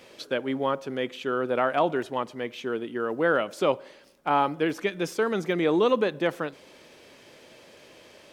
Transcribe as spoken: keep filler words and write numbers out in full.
that we want to make sure, that our elders want to make sure that you're aware of. So um, there's this sermon's going to be a little bit different